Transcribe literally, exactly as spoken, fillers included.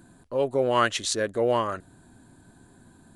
"Oh, go on," she said. "Go on."